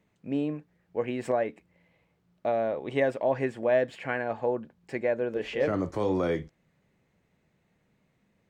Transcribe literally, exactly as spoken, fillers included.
meme where he's like, uh, he has all his webs trying to hold together the ship. Trying to pull like.